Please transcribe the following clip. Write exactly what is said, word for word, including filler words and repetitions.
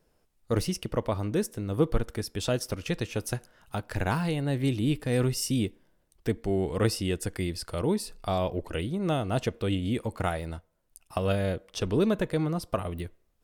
Російські пропагандисти на випередки спішать строчити, що це «окраїна Великої Русі». Типу, Росія – це Київська Русь, а Україна – начебто її окраїна. Але чи були ми такими насправді?